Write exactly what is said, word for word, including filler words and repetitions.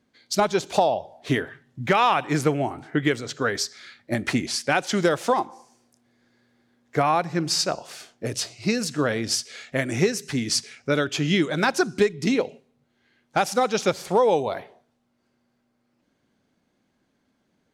It's not just Paul here. God is the one who gives us grace and peace. That's who they're from. God himself. It's his grace and his peace that are to you. And that's a big deal. That's not just a throwaway.